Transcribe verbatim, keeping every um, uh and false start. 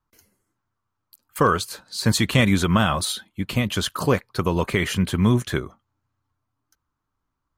First, since you can't use a mouse, you can't just click to the location to move to.